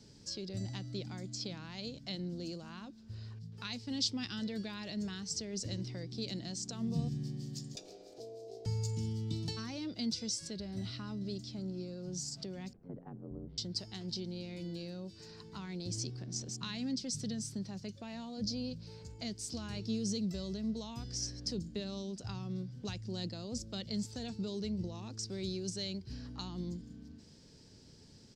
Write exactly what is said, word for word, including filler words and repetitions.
Student at the R T I in Lee Lab. I finished my undergrad and master's in Turkey in Istanbul. I am interested in how we can use directed evolution to engineer new R N A sequences. I am interested in synthetic biology. It's like using building blocks to build um, like Legos, but instead of building blocks, we're using um,